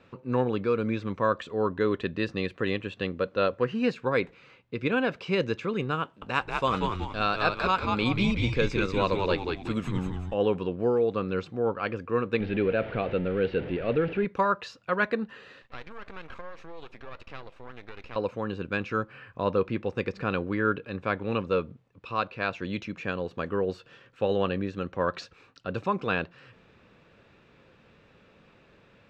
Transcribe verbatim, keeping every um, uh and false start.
normally go to amusement parks or go to Disney. It's pretty interesting, but uh, but he is right. If you don't have kids, it's really not that, that fun. fun. Uh, uh, Epcot, Epcot maybe, maybe because, because you know, there's a lot of like, like food from all over the world, and there's more, I guess, grown-up things to do at Epcot than there is at the other three parks, I reckon. I do recommend Cars World. If you go out to California, go to California's Adventure, although people think it's kind of weird. In fact, one of the podcasts or YouTube channels my girls follow on amusement parks, uh, Defunctland,